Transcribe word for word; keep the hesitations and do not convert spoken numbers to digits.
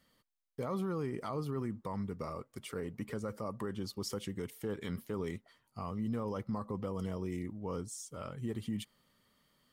Yeah, I was really, I was really bummed about the trade because I thought Bridges was such a good fit in Philly. Um, you know, like Marco Bellinelli was, uh, he had a huge